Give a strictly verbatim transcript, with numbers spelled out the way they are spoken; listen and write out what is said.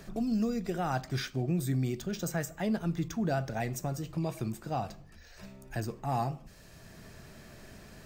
um null Grad geschwungen, symmetrisch. Das heißt, eine Amplitude hat dreiundzwanzig Komma fünf Grad. Also A